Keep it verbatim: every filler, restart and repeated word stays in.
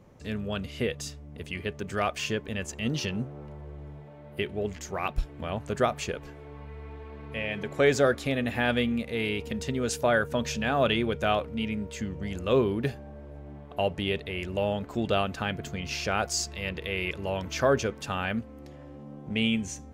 in one hit. If you hit the drop ship in its engine, it will drop, well, the drop ship. And the Quasar Cannon having a continuous fire functionality without needing to reload, albeit a long cooldown time between shots and a long charge up time, means